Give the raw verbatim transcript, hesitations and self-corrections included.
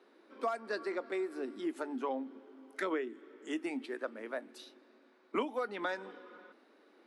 端着这个杯子一分钟，各位一定觉得没问题。如果你们